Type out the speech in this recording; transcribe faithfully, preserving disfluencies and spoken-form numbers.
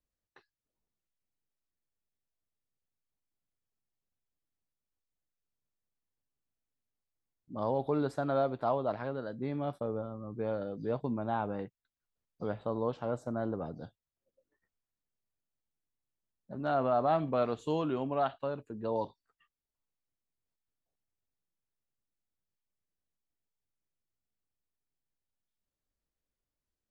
ما هو كل سنة بقى بيتعود على الحاجات القديمة فبياخد مناعة بقى، ما بيحصلهوش حاجة السنة اللي بعدها. ان انا بقى بعمل بيروسول يقوم رايح طاير في الجو.